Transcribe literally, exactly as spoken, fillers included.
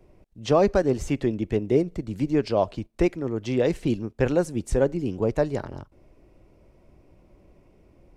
Joypad è il sito indipendente di videogiochi, tecnologia e film per la Svizzera di lingua italiana.